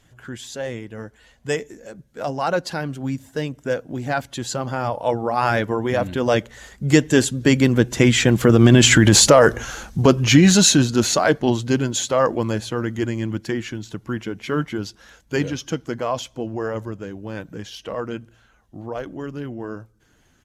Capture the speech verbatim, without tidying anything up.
crusade, or they a lot of times we think that we have to somehow arrive, or we have mm. to like get this big invitation for the ministry to start. But Jesus's disciples didn't start when they started getting invitations to preach at churches. They yeah. just took the gospel wherever they went. They started right where they were,